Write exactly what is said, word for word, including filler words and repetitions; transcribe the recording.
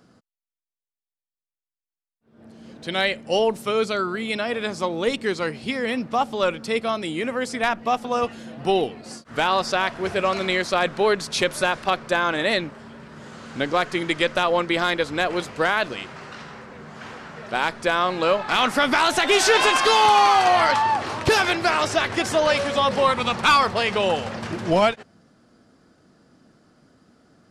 Tonight, old foes are reunited as the Lakers are here in Buffalo to take on the University at Buffalo Bulls. Valisak with it on the near side, boards, chips that puck down and in. Neglecting to get that one behind his net was Bradley. Back down low, out from Valisak, he shoots and scores! Kevin Valisak gets the Lakers on board with a power play goal. What?